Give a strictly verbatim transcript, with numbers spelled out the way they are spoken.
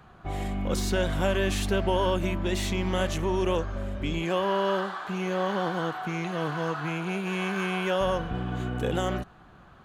واسه هر اشتباهی بشی مجبور و بیا بیا بیا بیا دلم